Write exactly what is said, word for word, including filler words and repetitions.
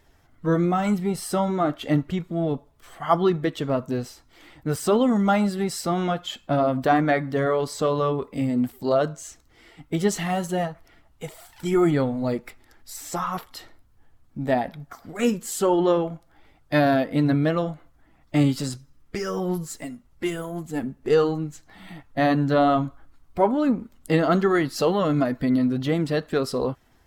reminds me so much, and people will probably bitch about this. The solo reminds me so much of Dimebag Darrell's solo in Floods. It just has that ethereal, like soft, that great solo uh, in the middle, and it just builds and builds and builds, and um, probably an underrated solo in my opinion, the James Hetfield solo.